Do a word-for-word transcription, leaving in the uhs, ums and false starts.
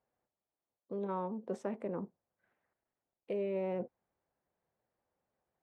No, tú sabes que no. Eh,